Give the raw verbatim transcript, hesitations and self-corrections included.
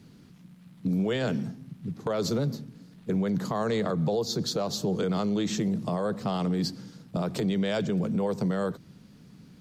When the President and Win Carney are both successful in unleashing our economies, uh, can you imagine what North America